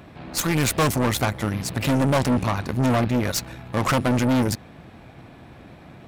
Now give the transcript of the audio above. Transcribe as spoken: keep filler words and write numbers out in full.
Swedish Bofors factories became the melting pot of new ideas, while Krupp engineers